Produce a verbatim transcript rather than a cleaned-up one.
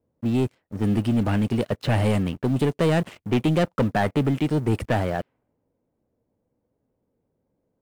ये जिंदगी निभाने के लिए अच्छा है या नहीं। तो मुझे लगता है यार डेटिंग ऐप कंपैटिबिलिटी तो देखता है यार।